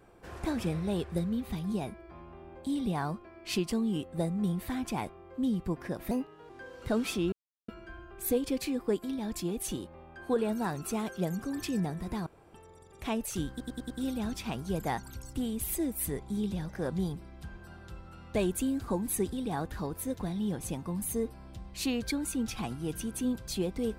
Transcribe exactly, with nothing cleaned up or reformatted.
到人类文明繁衍，医疗始终与文明发展密不可分。同时，随着智慧医疗崛起，互联网加人工智能的到来，开启医疗产业的第四次医疗革命。北京宏慈医疗投资管理有限公司是中信产业基金绝对